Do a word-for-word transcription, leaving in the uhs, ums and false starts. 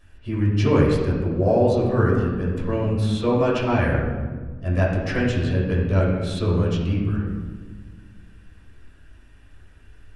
He rejoiced that the walls of earth had been thrown so much higher, and that the trenches had been dug so much deeper.